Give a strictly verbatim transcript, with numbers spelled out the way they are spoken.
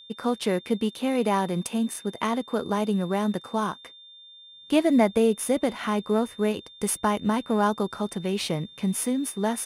Culture could be carried out in tanks with adequate lighting around the clock. Given that they exhibit high growth rate, despite microalgal cultivation consumes less